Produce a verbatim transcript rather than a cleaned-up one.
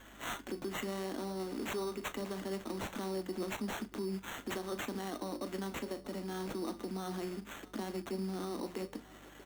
protože uh, zoologické zahrady v Austrálii vlastně vstupují zahlcené ordinace veterinářů a pomáhají právě těm uh, obětem